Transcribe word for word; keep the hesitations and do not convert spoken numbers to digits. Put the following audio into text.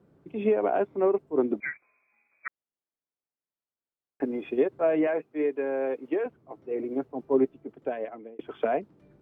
Het is hier uitgenodigd voor een debat. Georganiseerd, waar juist weer de jeugdafdelingen van politieke partijen aanwezig zijn.